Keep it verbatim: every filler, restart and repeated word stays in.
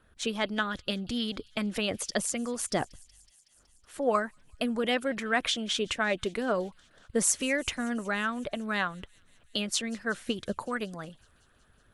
She had not, indeed, advanced a single step. For, in whatever direction she tried to go, the sphere turned round and round, answering her feet accordingly.